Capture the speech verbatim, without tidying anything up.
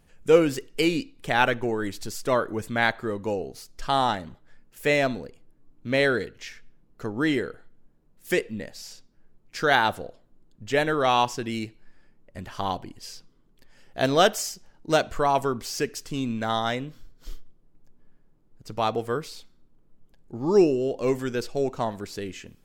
Those eight categories to start with macro goals: time, family, marriage, career, fitness, travel, generosity, and hobbies. And let's let Proverbs sixteen nine, that's a Bible verse, rule over this whole conversation.